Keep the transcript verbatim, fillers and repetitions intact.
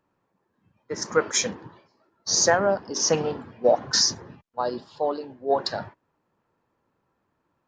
Description: Sarah is singing "Walks" while falling water.